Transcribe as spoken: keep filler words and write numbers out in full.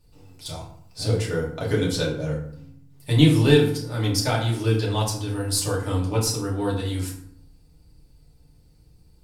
So so true. I couldn't have said it better. And you've lived, I mean, Scott, you've lived in lots of different historic homes. What's the reward that you've